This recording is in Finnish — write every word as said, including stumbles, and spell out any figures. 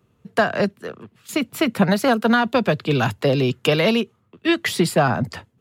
Että, että sit, sittenhän ne sieltä nämä pöpötkin lähtee liikkeelle. Eli yksi sääntö.